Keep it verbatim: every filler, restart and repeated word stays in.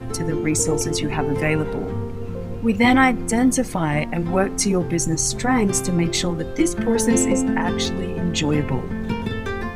to the resources you have available. We then identify and work to your business strengths to make sure that this process is actually enjoyable.